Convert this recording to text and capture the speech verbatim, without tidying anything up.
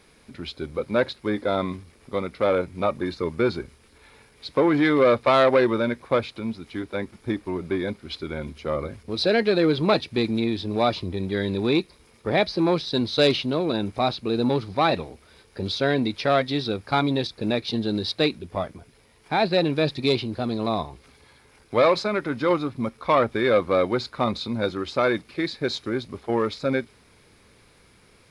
Interested, but next week I'm going to try to not be so busy. Suppose you uh, fire away with any questions that you think the people would be interested in, Charlie. Well, Senator, there was much big news in Washington during the week. Perhaps the most sensational and possibly the most vital concerned the charges of communist connections in the State Department. How's that investigation coming along? Well, Senator Joseph McCarthy of uh, Wisconsin has recited case histories before a Senate